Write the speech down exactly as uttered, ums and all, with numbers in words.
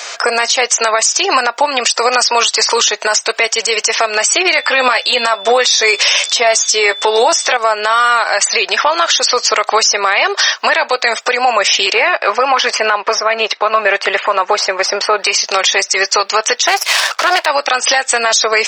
Начать с новостей. Мы напомним, что вы нас можете слушать на сто пять и девять эф эм на севере Крыма и на большей части полуострова на средних волнах шестьсот сорок восемь АМ. Мы работаем в прямом эфире. Вы можете нам позвонить по номеру телефона восемь восемьсот десять ноль шесть девятьсот двадцать шесть. Кроме того, трансляция нашего